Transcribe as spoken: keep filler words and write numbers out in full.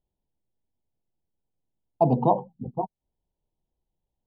Ah, d'accord, d'accord.